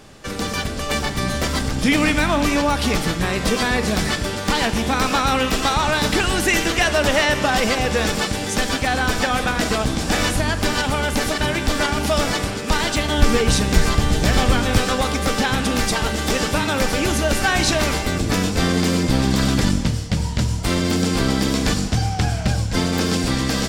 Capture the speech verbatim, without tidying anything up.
Do you remember when you walk in tonight, tonight? I had the palm and more and cruising together head by head. Step together door by door. And I sat on a horse that's a merry-go-round for my generation. And I'm running and I'm walking from town to town with the banner of a useless nation.